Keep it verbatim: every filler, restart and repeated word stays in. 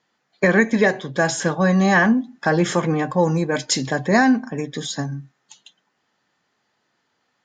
Erretiratuta zegoenean, Kaliforniako Unibertsitatean aritu zen.